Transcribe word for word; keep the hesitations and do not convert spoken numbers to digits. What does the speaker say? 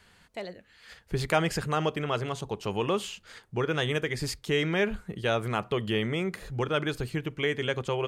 Θέλετε. Φυσικά μην ξεχνάμε ότι είναι μαζί μας ο Κοτσόβολος. Μπορείτε να γίνετε κι εσείς gamer για δυνατό gaming. Μπορείτε να μπείτε στο here to play τελεία κοτσόβολος